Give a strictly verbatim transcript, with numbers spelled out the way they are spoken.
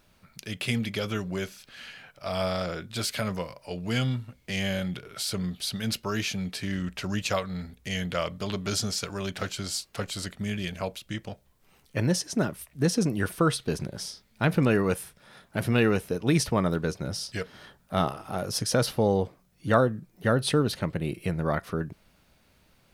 it came together with uh, just kind of a, a whim and some some inspiration to to reach out and and uh, build a business that really touches touches the community and helps people. And this is not this isn't your first business. I'm familiar with I'm familiar with at least one other business. Yep. Uh, a successful yard yard service company in the Rockford